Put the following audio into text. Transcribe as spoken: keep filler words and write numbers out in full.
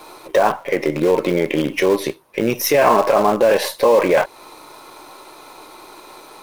e degli ordini religiosi iniziarono a tramandare storia